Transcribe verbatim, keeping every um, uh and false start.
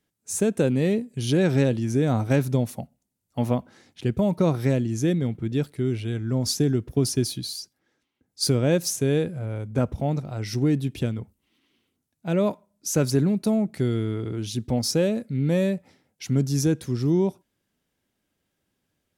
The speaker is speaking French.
Cette année, j'ai réalisé un rêve d'enfant. Enfin, je ne l'ai pas encore réalisé, mais on peut dire que j'ai lancé le processus. Ce rêve, c'est euh, d'apprendre à jouer du piano. Alors, ça faisait longtemps que j'y pensais, mais je me disais toujours